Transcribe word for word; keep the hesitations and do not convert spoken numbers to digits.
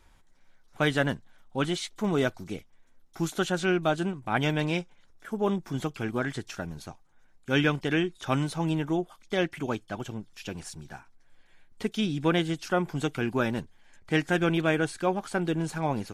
화이자는 어제 식품의약국에 부스터샷을 맞은 만여 명의 표본 분석 결과를 제출하면서 연령대를 전 성인으로 확대할 필요가 있다고 정, 주장했습니다. 특히 이번에 제출한 분석 결과에는 델타 변이 바이러스가 확산되는 상황에서